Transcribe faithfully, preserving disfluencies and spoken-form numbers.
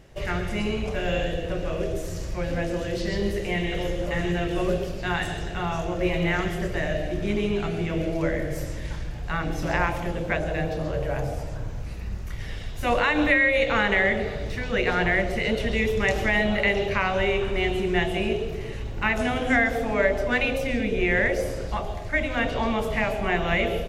Counting the, the votes for the resolutions, and it will, and the vote uh, uh, will be announced at the beginning of the awards, um, so after the presidential address. So I'm very honored, truly honored, to introduce my friend and colleague, Nancy Mezzi. I've known her for twenty-two years, pretty much almost half my life.